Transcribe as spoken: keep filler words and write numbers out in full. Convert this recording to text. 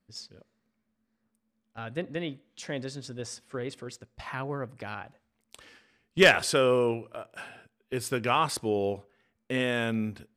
Yep. Uh, then, then he transitions to this phrase first, the power of God. Yeah, so uh, it's the gospel, and